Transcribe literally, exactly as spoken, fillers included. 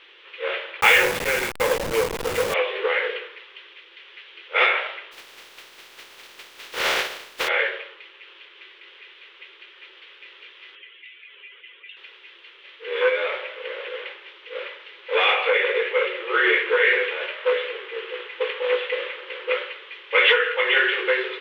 Yeah. I don't tell you what to do with the Aussie Rider. Huh? Right. Yeah, yeah, yeah. Well, I'll tell you, it was really great in that question with the football stuff. But when you're, when you're too busy